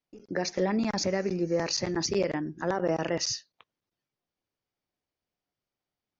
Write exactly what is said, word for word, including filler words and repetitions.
Gaztelaniaz erabili behar zen hasieran, halabeharrez.